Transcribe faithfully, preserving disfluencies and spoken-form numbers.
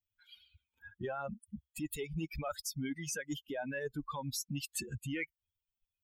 Ja, die Technik macht es möglich, sage ich gerne. Du kommst nicht direkt